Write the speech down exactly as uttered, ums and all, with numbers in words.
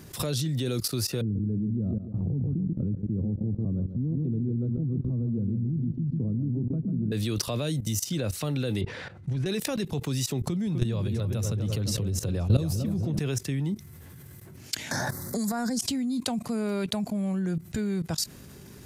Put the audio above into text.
Fragile dialogue social, vous l'avez dit, a repris avec ses rencontres à Matignon. Emmanuel Macron veut travailler avec vous, dit-il, sur un nouveau pacte de la vie au travail d'ici la fin de l'année. Vous allez faire des propositions communes d'ailleurs avec l'intersyndicale sur les salaires. Là aussi, vous comptez rester unis ? On va rester unis tant que tant qu'on le peut, parce